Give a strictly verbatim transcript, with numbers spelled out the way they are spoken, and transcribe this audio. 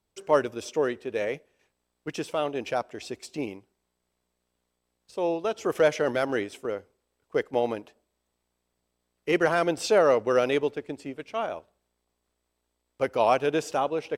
part of the story today, which is found in chapter sixteen. So let's refresh our memories for a quick moment. Abraham and Sarah were unable to conceive a child, but God had established a